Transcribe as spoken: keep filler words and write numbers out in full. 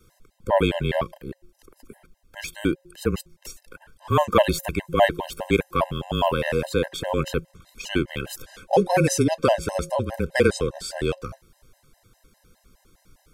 paljon ja pystyy semmoista hankalistakin paikoista virkkaamaan maaleja ja se, se on se syy mielestä. Onko hänessä jotain sellaista, onko hänen persoonassa jotain?